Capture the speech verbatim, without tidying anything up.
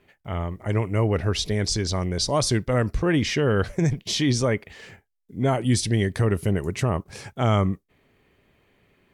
Um, I don't know what her stance is on this lawsuit, but I'm pretty sure that she's like not used to being a co-defendant with Trump. Um,